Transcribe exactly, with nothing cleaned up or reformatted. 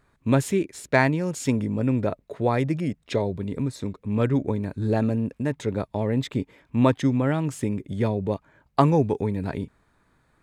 ꯃꯁꯤ ꯁ꯭ꯄꯦꯅꯤꯑꯦꯜꯁꯤꯡꯒꯤ ꯃꯅꯨꯡꯗ ꯈ꯭ꯋꯥꯏꯗꯒꯤ ꯆꯥꯎꯕꯅꯤ ꯑꯃꯁꯨꯡ ꯃꯔꯨꯑꯣꯏꯅ ꯂꯦꯃꯟ ꯅꯠꯇ꯭ꯔꯒ ꯑꯣꯔꯦꯟꯖꯀꯤ ꯃꯆꯨ ꯃꯔꯥꯡꯁꯤꯡ ꯌꯥꯎꯕ ꯑꯉꯧꯕ ꯑꯣꯏꯅ ꯂꯥꯛꯏ꯫